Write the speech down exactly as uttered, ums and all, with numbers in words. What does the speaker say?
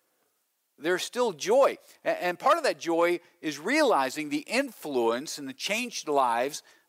There's still joy. And part of that joy is realizing the influence and the changed lives